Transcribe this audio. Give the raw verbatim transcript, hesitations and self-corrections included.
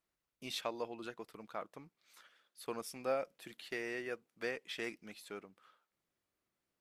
İnşallah olacak oturum kartım. Sonrasında Türkiye'ye ya ve şeye gitmek istiyorum.